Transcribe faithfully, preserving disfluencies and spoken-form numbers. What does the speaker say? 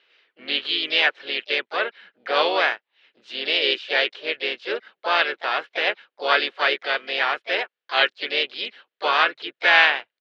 मिगी इ'नें एथलीटें पर गौह् ऐ जि'नें एशियाई खेढें च भारत आस्तै क्वालीफाई करने आस्तै अड़चनें गी पार कीता ऐ।